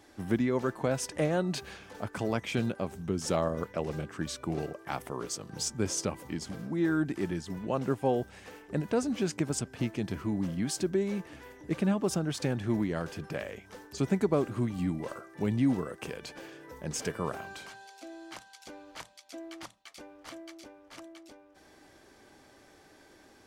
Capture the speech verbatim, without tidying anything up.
video request, and a collection of bizarre elementary school aphorisms. This stuff is weird, it is wonderful, and it doesn't just give us a peek into who we used to be, it can help us understand who we are today. So think about who you were when you were a kid, and stick around.